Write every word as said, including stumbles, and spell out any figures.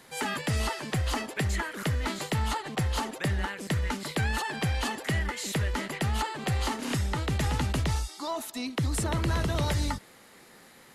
گفتی دوستم نداری